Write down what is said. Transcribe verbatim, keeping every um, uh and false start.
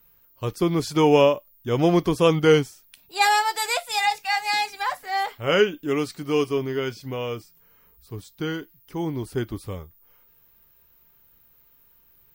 発音の指導は山本さんです。山本です。よろしくお願いします。はい、よろしくどうぞお願いします。そして今日の生徒さん、